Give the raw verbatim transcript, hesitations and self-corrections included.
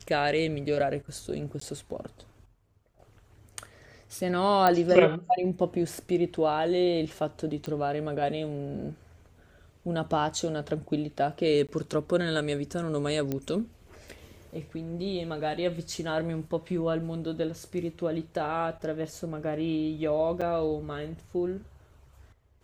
e migliorare questo, in questo sport. Se no, a livello Sicuramente. magari un po' più spirituale, il fatto di trovare magari un- una pace, una tranquillità che purtroppo nella mia vita non ho mai avuto. E quindi magari avvicinarmi un po' più al mondo della spiritualità attraverso magari yoga o mindful